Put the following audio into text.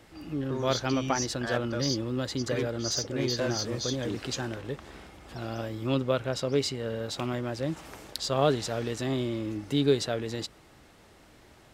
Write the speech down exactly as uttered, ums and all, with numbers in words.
बर्खामा पानी सञ्चालन हुने हिउँदमा सिँचाइ गर्न नसकिने योजनाहरू पनि अहिले किसानहरूले हिउँद बर्खा सबै समयमा चाहिँ सहज हिसाबले चाहिँ दिगो हिसाबले चाहिँ